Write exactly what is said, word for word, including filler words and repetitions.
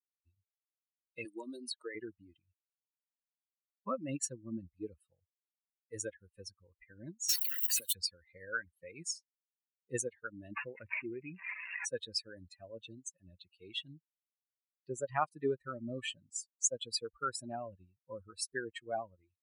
A woman's greater beauty. What makes a woman beautiful? Is it her physical appearance, such as her hair and face? Is it her mental acuity, such as her intelligence and education? Does it have to do with her emotions, such as her personality or her spirituality